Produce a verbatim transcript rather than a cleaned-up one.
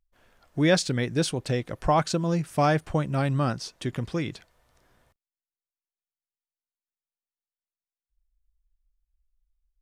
We estimate this will take approximately five point nine months to complete.